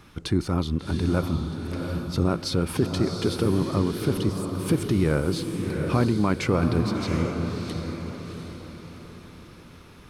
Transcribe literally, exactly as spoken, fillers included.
two thousand eleven. So that's uh, fifty, just over, over fifty, fifty years hiding my true identity.